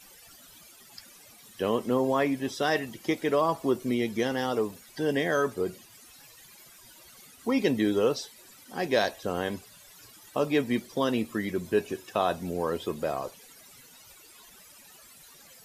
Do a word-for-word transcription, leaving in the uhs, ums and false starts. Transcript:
Don't know why you decided to kick it off with me again out of thin air, but we can do this. I got time. I'll give you plenty for you to bitch at Todd Morris about.